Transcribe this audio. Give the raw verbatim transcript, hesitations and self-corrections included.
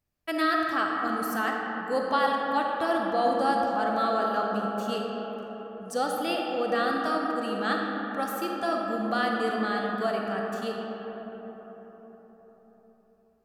जगन्नाथका अनुसार गोपाल कट्टर बौद्ध धर्मावलम्बी थिए जसले ओदान्तपुरीमा प्रसिद्ध गुम्बा निर्माण गरेका थिए।